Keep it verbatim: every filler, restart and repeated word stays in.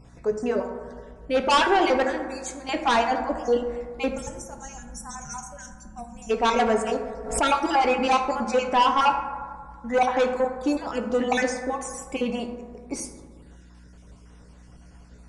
कुछ नेपाल और लेबनान बीच हुए फाइनल को खेल नेपाली समय अनुसार रात रात पौने ग्यारह बजे सऊदी अरेबिया को जेद्दाह रहेको किंग अब्दुल्ला स्पोर्ट्स स्टेडियम